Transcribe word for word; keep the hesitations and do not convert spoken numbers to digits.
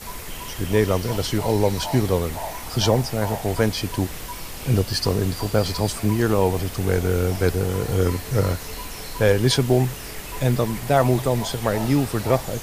stuurt Nederland en daar sturen alle landen sturen dan een gezant naar een conventie toe. En dat is dan in volgens mij als het Hans van Mierlo was het toen bij de, bij de uh, uh, bij Lissabon. En dan, daar moet dan zeg maar een nieuw verdrag uit